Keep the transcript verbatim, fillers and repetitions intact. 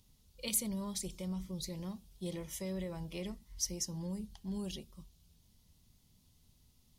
Ese nuevo sistema funcionó y el orfebre banquero se hizo muy, muy rico.